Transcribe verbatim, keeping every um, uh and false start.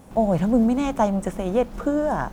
โอ้ยถ้ามึงไม่แน่ใจมึงจะเซเยสเพื่อ